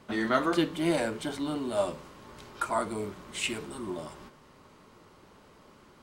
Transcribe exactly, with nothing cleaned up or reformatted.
Do you remember? Yeah, just a little uh, cargo ship, little uh,